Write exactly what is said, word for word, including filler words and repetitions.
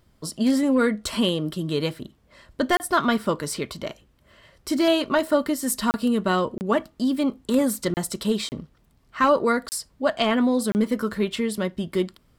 using the word tame can get iffy, but that's not my focus here today. Today, my focus is talking about what even is domestication, how it works, what animals or mythical creatures might be good